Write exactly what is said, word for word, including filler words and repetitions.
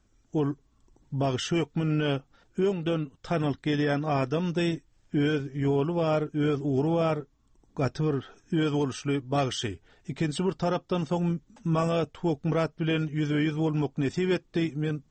ol bagyş ökmünne öňden tanylyp gelýän adamdy, öz ýoly bar, öz uğru bar, gatyr öz boluşly bagyşy. Ikinji bir tarapdan soň maňa Tuğok Murat bilen yüz yüz bolmak nesip etdi. Men